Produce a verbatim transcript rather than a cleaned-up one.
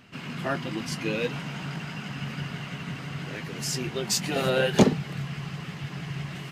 Carpet looks good. Back of the seat looks good.